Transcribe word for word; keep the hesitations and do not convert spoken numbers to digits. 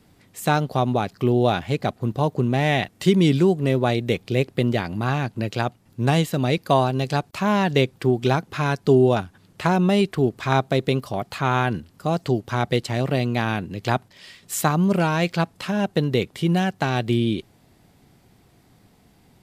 สร้างความหวาดกลัวให้กับคุณพ่อคุณแม่ที่มีลูกในวัยเด็กเล็กเป็นอย่างมากนะครับในสมัยก่อนนะครับถ้าเด็กถูกลักพาตัวถ้าไม่ถูกพาไปเป็นขอทานก็ถูกพาไปใช้แรงงานนะครับซ้ำร้ายครับถ้าเป็นเด็กที่หน้าตาดี